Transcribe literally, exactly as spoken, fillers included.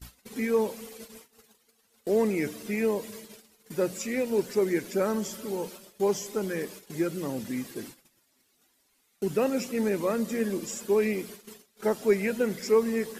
htio, on je htio da cijelo čovječanstvo postane jedna obitelj. U današnjem evanđelju stoji kako je jedan čovjek